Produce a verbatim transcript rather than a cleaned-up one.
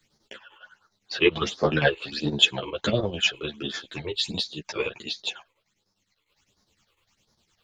Срібло сплавляється з іншими металами, щоб збільшити міцність і твердість.